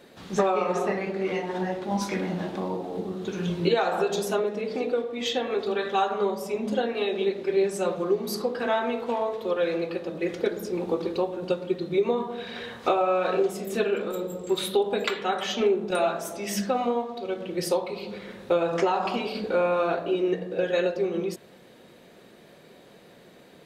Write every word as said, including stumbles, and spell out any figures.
Za katero ste rekli ena na Japonskem, ena pa v družini? Ja, zdaj, če same tehnike opišem, torej hladno sintranje gre za volumsko keramiko, torej neke tabletke, recimo kot je to, da pridobimo. In sicer postopek je takšen, da stiskamo, torej pri visokih tlakih in relativno nizkih